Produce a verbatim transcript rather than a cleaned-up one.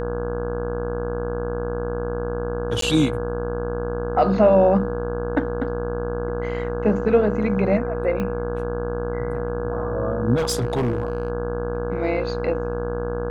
عشرين. الله. تغسله غسيل الجيران ولا ايه؟ آه، نغسل كله بقى. ماشي اسم.